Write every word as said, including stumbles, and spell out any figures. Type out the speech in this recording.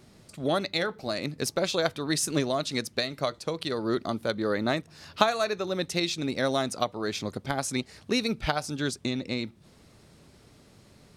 One airplane, especially after recently launching its Bangkok-Tokyo route on February ninth, highlighted the limitation in the airline's operational capacity, leaving passengers in a